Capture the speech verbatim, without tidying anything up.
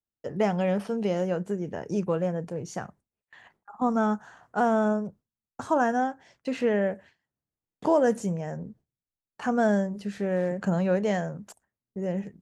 两个人分别有自己的异国恋的对象。然后呢，嗯，后来呢，就是过了几年，他们就是可能有一点，有点